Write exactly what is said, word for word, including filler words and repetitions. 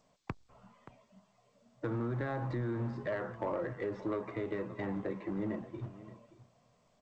Bermuda Dunes Airport is located in the community.